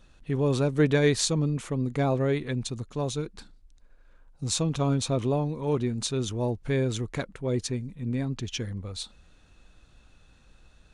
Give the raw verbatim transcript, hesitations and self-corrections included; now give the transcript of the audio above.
He was every day summoned from the gallery into the closet, and sometimes had long audiences while peers were kept waiting in the antechambers.